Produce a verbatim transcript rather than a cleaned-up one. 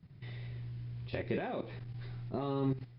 check it out. Um,